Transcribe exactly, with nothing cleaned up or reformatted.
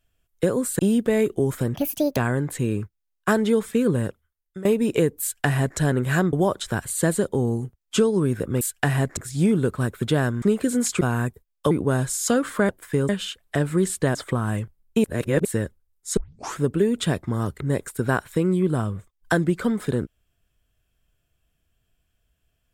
It'll say eBay Authenticity Guarantee. And you'll feel it. Maybe it's a head-turning handbag watch that says it all. Jewelry that makes a head you look like the gem. Sneakers and street bag. A streetwear so fresh every step's fly. It gives it. So the blue check mark next to that thing you love. And be confident.